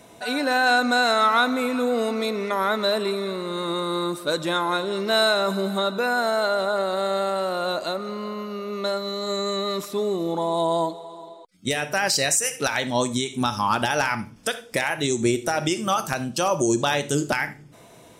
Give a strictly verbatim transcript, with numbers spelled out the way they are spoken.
إلى ما عملوا من عمل فجعلناه هباء منثورا. Và ta sẽ xét lại mọi việc mà họ đã làm, tất cả đều bị ta biến nó thành tro bụi bay tứ tán.